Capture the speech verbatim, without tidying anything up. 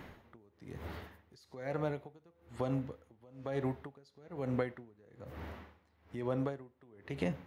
To होती है। Square में रखोगे तो one one by root two का स्क्वायर वन बाई टू हो जाएगा, ये वन बाई रूट टू है, ठीक है।